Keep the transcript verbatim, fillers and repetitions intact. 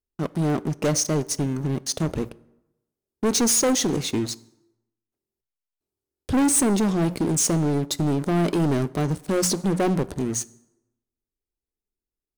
help me out with guest editing the next topic, which is social issues. Please send your haiku in summary to me via email by the first of November, please.